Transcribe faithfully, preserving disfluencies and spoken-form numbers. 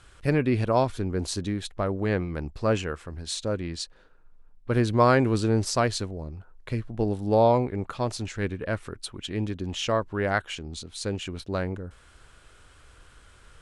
Kennedy had often been seduced by whim and pleasure from his studies, but his mind was an incisive one, capable of long and concentrated efforts which ended in sharp reactions of sensuous languor.